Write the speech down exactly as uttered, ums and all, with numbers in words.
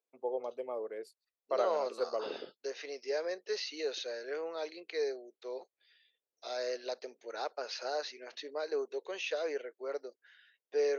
un poco más de madurez para no, ganarse no, el balón. Definitivamente sí, o sea, él es un alguien que debutó a la temporada pasada, si no estoy mal, debutó con Xavi, recuerdo, pero